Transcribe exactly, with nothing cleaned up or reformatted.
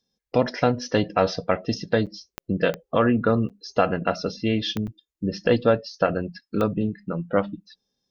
Portland State also participates in the Oregon Student Association, the statewide student lobbying nonprofit.